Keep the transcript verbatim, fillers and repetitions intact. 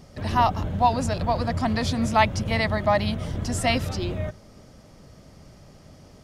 How, what was it, what were the conditions like to get everybody to safety?